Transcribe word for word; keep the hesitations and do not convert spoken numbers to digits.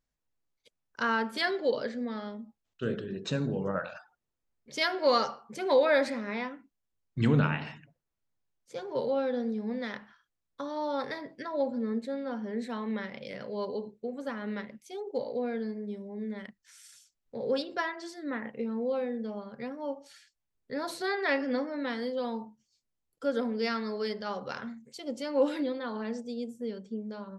啊，坚果是吗？对对对，坚果味儿的坚果坚果味儿的啥呀？牛奶。坚果味儿的牛奶。哦，那那我可能真的很少买耶，我我我不咋买坚果味儿的牛奶，我我一般就是买原味儿的，然后然后酸奶可能会买那种各种各样的味道吧。这个坚果味儿牛奶我还是第一次有听到。